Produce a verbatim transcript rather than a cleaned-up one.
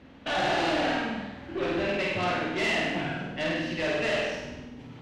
But then they caught her again, and then she does this.